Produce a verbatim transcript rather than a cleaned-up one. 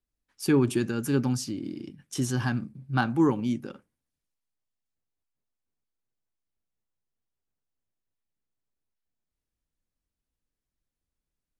所以我觉得这个东西其实还蛮不容易的。